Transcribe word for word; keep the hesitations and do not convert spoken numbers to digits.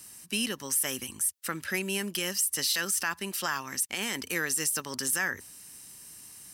Beatable savings, from premium gifts to show-stopping flowers and irresistible dessert.